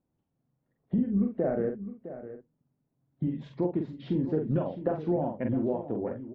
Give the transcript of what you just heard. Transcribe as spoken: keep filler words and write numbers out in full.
He looked at it, he struck his chin and said, "No, that's wrong," and he walked away.